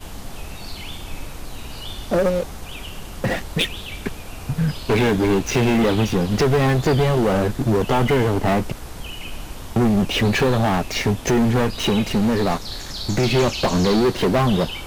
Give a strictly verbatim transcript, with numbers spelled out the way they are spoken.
呃，不是不是，其实也不行。这边这边我我到这儿我才，如果你停车的话，停自行车停停的是吧？你必须要绑着一个铁棒子，